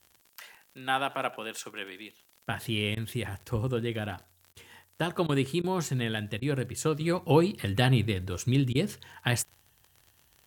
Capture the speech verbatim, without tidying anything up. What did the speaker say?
Nada para poder sobrevivir. Paciencia, todo llegará. Tal como dijimos en el anterior episodio, hoy el Dani de dos mil diez ha estado